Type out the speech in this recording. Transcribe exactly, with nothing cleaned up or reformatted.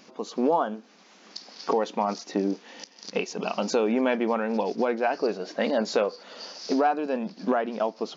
plus one corresponds to A sub L. And so you might be wondering, well, what exactly is this thing? And so rather than writing L plus